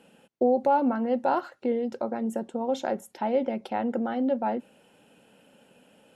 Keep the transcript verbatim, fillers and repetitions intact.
Ober-Mangelbach gilt organisatorisch als Teil der Kerngemeinde Waldkirch.